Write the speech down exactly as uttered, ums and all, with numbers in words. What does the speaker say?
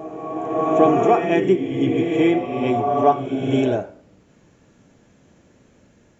From drug addict he became a drug dealer.